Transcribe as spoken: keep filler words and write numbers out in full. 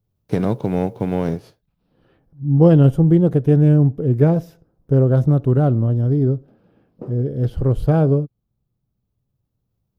Que no, ¿cómo, cómo es? Bueno, es un vino que tiene un, eh, gas, pero gas natural, no añadido. Eh, es rosado.